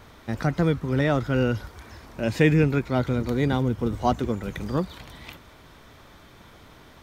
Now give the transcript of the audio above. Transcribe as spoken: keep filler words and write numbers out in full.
கட்டமைப்புகளை அவர்கள் செய்து கொண்டிருக்கிறார்கள் என்றதை நாம் இப்பொழுது பார்த்து கொண்டிருக்கின்றோம்.